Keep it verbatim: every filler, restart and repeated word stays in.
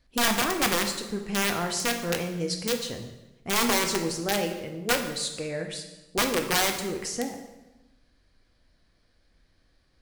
He invited us to prepare our supper in his kitchen, and as it was late and wood was scarce, we were glad to accept.